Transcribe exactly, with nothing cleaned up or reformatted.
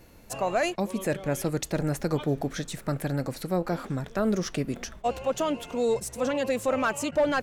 Oficer prasowy czternastego Pułku Przeciwpancernego w Suwałkach Marta Andruszkiewicz. Od początku stworzenia tej formacji ponad